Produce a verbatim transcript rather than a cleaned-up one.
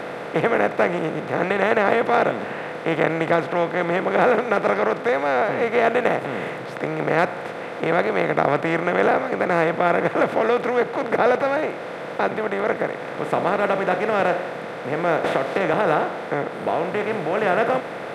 එහෙම නැත්තම් යන්නේ නැහැ නේ ආයේ පාර. ඒ කියන්නේ නිකන් ස්ට්‍රෝක් එක මෙහෙම ගහලා නතර කරොත් එහෙම ඒක යන්නේ නැහැ. ඉතින් මෙයාත් ඒ වගේ මේකට අවතීර්ණ වෙලා මම හිතන ආයේ පාර ගහලා ෆලෝ ත්‍රූ එකකුත් ගහලා තමයි අන්තිමට ඉවර කරේ. ඔය සමහරවිට අපි දකිනවා අර මෙහෙම ෂොට් එක ගහලා බවුන්ඩරි එකෙන් බෝලේ යනකම්